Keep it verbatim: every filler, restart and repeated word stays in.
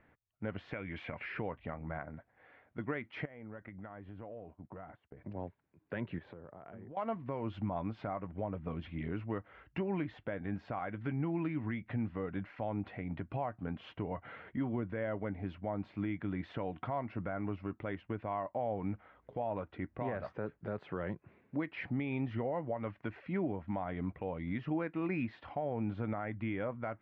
Never sell yourself short, young man. The great chain recognizes all who grasp it. Well, thank you, sir. I... One of those months out of one of those years were duly spent inside of the newly reconverted Fontaine department store. You were there when his once legally sold contraband was replaced with our own quality product. Yes, that, that's right. Which means you're one of the few of my employees who at least hones an idea of that